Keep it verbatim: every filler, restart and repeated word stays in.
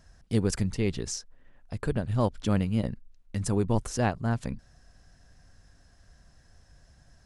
It was contagious. I could not help joining in, and so we both sat laughing.